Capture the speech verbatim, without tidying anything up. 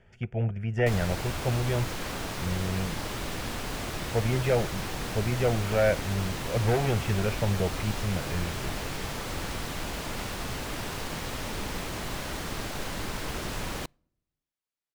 Taki punkt widzenia. No krótko mówiąc, mm, powiedział, powiedział, że mm, odwołując się zresztą do pism y,